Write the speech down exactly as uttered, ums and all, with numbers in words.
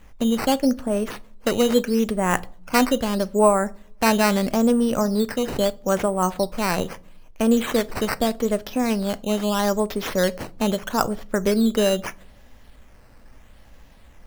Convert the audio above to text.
In the second place, it was agreed that contraband of war found on an enemy or neutral ship was a lawful prize. Any ship suspected of carrying it was liable to search, and if caught with forbidden goods,